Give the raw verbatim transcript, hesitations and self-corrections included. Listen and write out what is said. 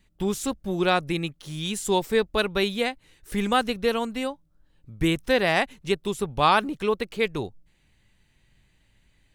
तुस पूरा दिन की सोफे पर बेहियै फिल्मां दिखदे रौंह्‌दे ओ? बेह्‌तर ऐ जे तुस बाह्‌र निकलो ते खेढो!